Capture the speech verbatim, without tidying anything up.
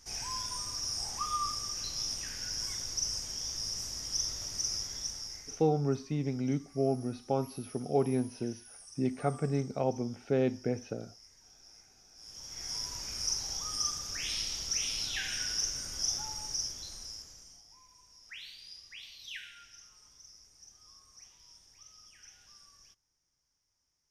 With the film receiving lukewarm responses from audiences, the accompanying album fared better.